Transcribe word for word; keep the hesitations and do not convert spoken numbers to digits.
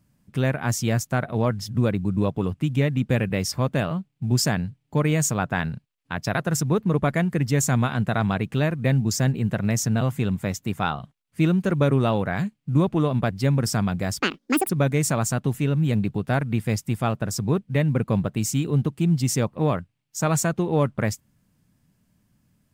Claire Asia Star Awards dua ribu dua puluh tiga di Paradise Hotel, Busan, Korea Selatan. Acara tersebut merupakan kerjasama antara Marie Claire dan Busan International Film Festival. Film terbaru Laura, dua puluh empat jam bersama Gaspar, masuk sebagai salah satu film yang diputar di festival tersebut dan berkompetisi untuk Kim Ji Seok Award, salah satu award prestisius